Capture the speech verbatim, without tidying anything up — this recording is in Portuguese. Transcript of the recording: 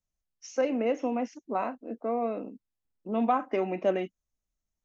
Sei mesmo, mas sei lá, eu tô... não bateu muita leitura.